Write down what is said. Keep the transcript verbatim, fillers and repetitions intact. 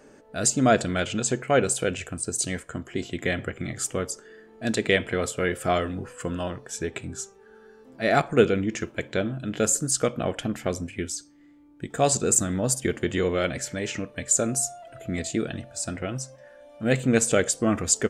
As you might imagine, this required a strategy consisting of completely game-breaking exploits, and the gameplay was very far removed from normal Crusader Kings. I uploaded it on YouTube back then, and it has since gotten over ten thousand views. Because it is my most viewed video where an explanation would make sense, looking at you, any percent runs, I'm making this to experiment with scripting